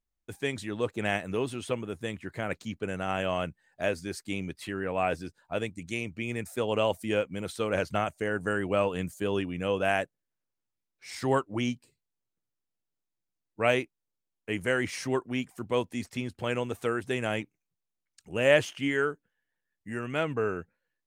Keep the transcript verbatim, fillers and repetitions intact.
the things you're looking at, and those are some of the things you're kind of keeping an eye on as this game materializes. I think the game being in Philadelphia, Minnesota has not fared very well in Philly. We know that. Short week, right? A very short week for both these teams playing on the Thursday night. Last year, you remember,